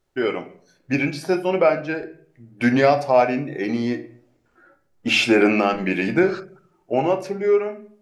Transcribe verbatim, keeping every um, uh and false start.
Diyorum. Birinci sezonu bence dünya tarihinin en iyi işlerinden biriydi. Onu hatırlıyorum.